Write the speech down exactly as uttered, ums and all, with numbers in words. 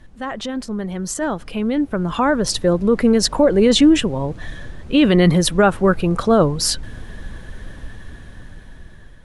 That gentleman himself came in from the harvest field looking as courtly as usual, even in his rough working clothes.